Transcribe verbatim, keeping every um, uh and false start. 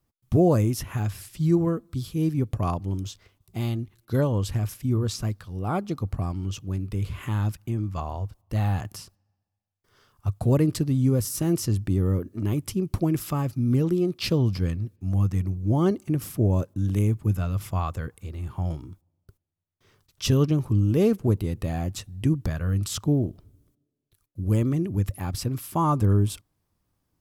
boys have fewer behavior problems and girls have fewer psychological problems when they have involved dads. According to the U S Census Bureau, nineteen point five million children, more than one in four, live without a father in a home. Children who live with their dads do better in school. Women with absent fathers